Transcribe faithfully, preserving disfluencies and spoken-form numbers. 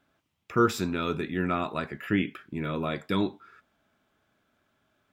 person know that you're not like a creep, you know, like don't,